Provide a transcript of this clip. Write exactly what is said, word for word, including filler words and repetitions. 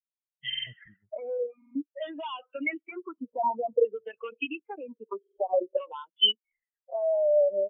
Eh, esatto, nel tempo ci siamo abbiamo preso percorsi differenti, poi ci siamo ritrovati. Eh,